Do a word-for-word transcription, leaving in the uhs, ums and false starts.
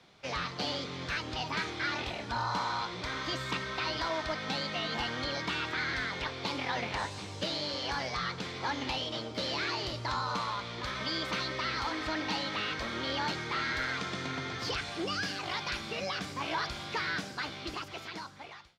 Ei anneta arvoa. Kissat tai loukut meitä ei hengiltä saa. Rock'n'roll rotti ollaan, on meininki aitoa. Viisainta on sun meitä kunnioittaa. Ja nää rotat kyllä rokkaa, vai pitäisikö sanoa rot?